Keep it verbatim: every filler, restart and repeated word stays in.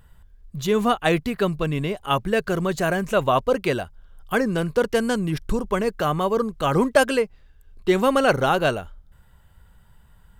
जेव्हा आय.टी. कंपनीने आपल्या कर्मचाऱ्यांचा वापर केला आणि नंतर त्यांना निष्ठुरपणे कामावरून काढून टाकले तेव्हा मला राग आला.